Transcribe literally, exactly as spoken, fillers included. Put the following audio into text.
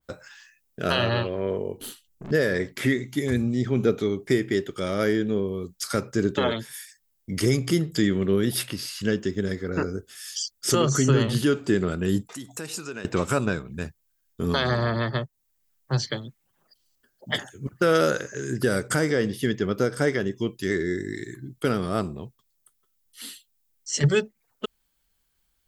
あはいはい。の、ね、きき日本だとペイペイとかああいうのを使ってると、はい。現金というものを意識しないといけないから、そそうっの国の事すね。情っていうのはね、行って行った人でないと分かんないもんね。うはいはいはいん。はいはい。確かに。また、じゃあ海外に閉めて、また海外に行こうっていうプランはあるの？セブ